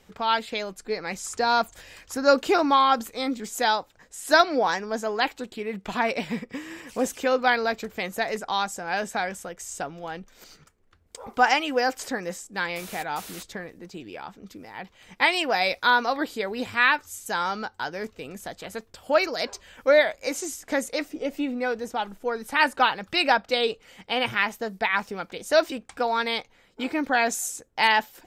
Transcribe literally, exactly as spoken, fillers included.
Posh, hey, let's go get my stuff. So they'll kill mobs and yourself. Someone was electrocuted by, was killed by an electric fence. That is awesome. I always thought it was like someone. But anyway, let's turn this Nyan Cat off and just turn it, the T V off. I'm too mad. Anyway, um, over here we have some other things such as a toilet. Where it's just because if if you've known this mod before, this has gotten a big update and it has the bathroom update. So if you go on it, you can press F